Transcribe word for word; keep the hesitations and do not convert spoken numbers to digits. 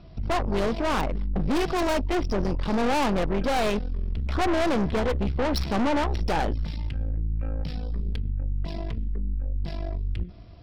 front-wheel drive. A vehicle like this doesn't come along every day. Come in and get it before someone else does.